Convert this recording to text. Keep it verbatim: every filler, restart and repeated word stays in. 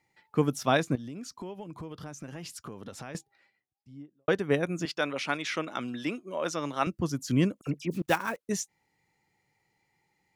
Kurve zwei ist 'ne Linkskurve und Kurve drei ist 'ne Rechtskurve. Das heißt, die Leute werden sich dann wahrscheinlich schon am linken äußeren Rand positionieren und eben da ist